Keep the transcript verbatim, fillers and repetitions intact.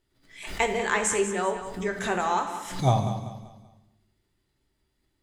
and then I say, no, you're cut off. Oh.